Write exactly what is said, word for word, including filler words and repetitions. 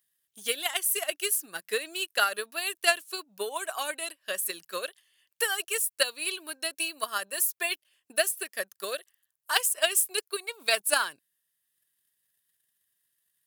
ییٚلہ اسہ أکس مقٲمی کارٕبارٕ طرفہٕ بوڈ آرڈر حٲصل کوٚر تہٕ أکس طویل مدتی معاہدس پیٹھ دستخط کوٚر، أسۍ ٲسۍ نہٕ کُنہ وٮ۪ژان۔